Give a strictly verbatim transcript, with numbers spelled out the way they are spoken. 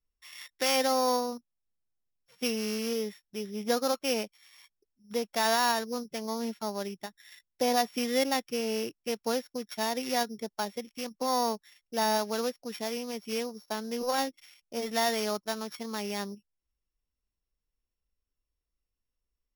Pero sí, es difícil. Yo creo que de cada álbum tengo mi favorita, pero así de la que, que puedo escuchar y aunque pase el tiempo la vuelvo a escuchar y me sigue gustando igual, es la de Otra Noche en Miami.